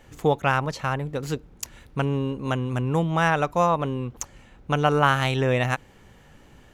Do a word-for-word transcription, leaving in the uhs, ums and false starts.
ฟัวกราเมื่อเช้านี้รู้สึกมันมันมันนุ่มมากแล้วก็มันมันละลายเลยนะฮะ